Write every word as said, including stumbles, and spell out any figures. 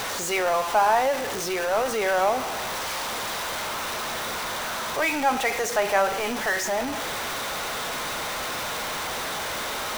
zero five zero zero. Or you can come check this bike out in person.